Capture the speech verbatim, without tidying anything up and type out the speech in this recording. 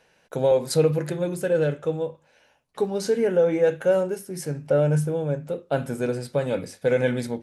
Como solo porque me gustaría saber cómo, cómo sería la vida acá donde estoy sentado en este momento antes de los españoles, pero en el mismo